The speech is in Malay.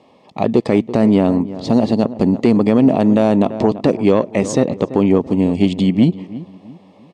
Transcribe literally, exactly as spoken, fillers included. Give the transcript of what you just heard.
ada kaitan yang sangat-sangat penting. Bagaimana anda nak protect your asset ataupun your punya H D B